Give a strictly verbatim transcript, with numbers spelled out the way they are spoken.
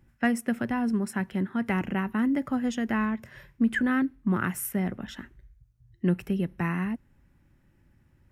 و استفاده از مسکن‌ها در روند کاهش درد میتونن مؤثر باشن. نکته بعد